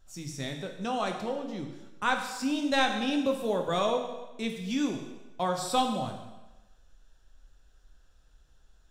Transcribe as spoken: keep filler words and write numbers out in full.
See Santa? No, I told you. I've seen that meme before, bro. If you are someone